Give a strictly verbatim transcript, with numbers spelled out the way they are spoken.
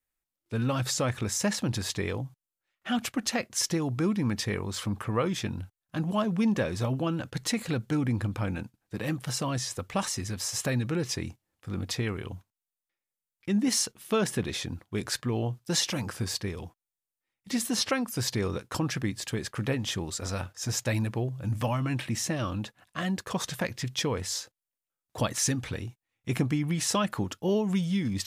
the life cycle assessment of steel, how to protect steel building materials from corrosion, and why windows are one particular building component that emphasises the pluses of sustainability for the material. In this first edition, we explore the strength of steel. It is the strength of steel that contributes to its credentials as a sustainable, environmentally sound and cost-effective choice. Quite simply, it can be recycled or reused